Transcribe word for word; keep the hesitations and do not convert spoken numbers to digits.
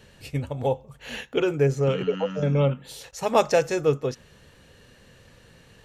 이나 뭐 그런 데서 이렇게 음. 보면은 사막 자체도 또